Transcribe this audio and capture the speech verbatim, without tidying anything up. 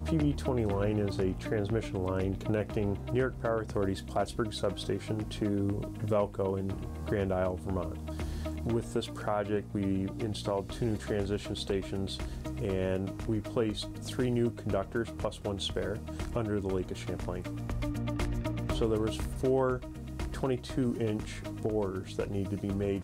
P V twenty line is a transmission line connecting New York Power Authority's Plattsburgh substation to Velco in Grand Isle, Vermont. With this project, we installed two new transition stations and we placed three new conductors plus one spare under the Lake of Champlain. So there was four twenty-two inch bores that need to be made